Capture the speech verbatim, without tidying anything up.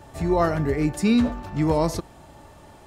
If you are under eighteen, you will also